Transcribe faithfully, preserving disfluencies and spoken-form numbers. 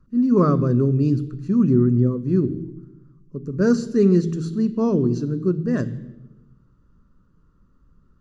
and you are by no means peculiar in your view. But the best thing is to sleep always in a good bed.